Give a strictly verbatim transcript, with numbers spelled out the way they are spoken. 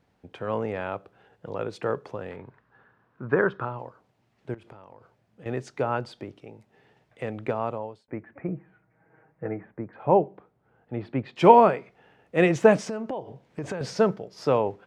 and turn on the app and let it start playing, there's power. There's power. And it's God speaking. And God always speaks peace. And He speaks hope. And He speaks joy. And it's that simple. It's that simple. So